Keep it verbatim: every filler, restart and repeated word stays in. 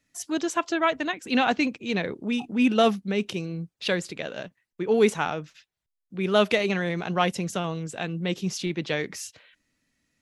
we'll just have to write the next, you know, I think, you know, we we love making shows together. We always have. We love getting in a room and writing songs and making stupid jokes.